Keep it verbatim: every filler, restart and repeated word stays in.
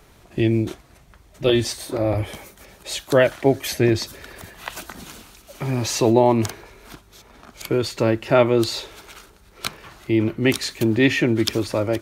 in these uh, scrapbooks. There's uh, Salon First Day covers in mixed condition because they've